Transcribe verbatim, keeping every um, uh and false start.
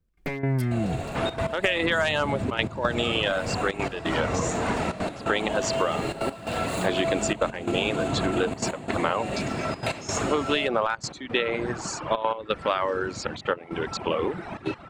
Okay, here I am with my corny uh, spring videos. Spring has sprung. As you can see behind me, the tulips have come out. Probably in the last two days, all the flowers are starting to explode.